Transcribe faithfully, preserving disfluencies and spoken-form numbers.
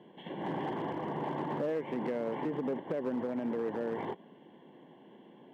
There she goes. She's a bit stubborn going into reverse.